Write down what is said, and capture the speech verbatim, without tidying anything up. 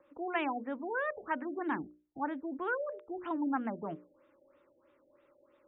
गलायाव जोबोद हाद्रि गोनां आरो जोबोद गोथाव मोनामनाय दं।